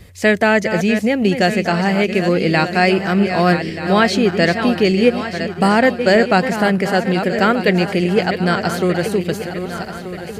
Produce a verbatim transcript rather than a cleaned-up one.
सरताज अजीज ने अमरीका से कहा है कि वो इलाकाई अमन और मुआशी तरक्की के लिए भारत पर पाकिस्तान के साथ मिलकर काम करने के लिए अपना असर व रसूख